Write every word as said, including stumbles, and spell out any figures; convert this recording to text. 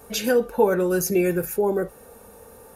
Edge Hill Portal is near the former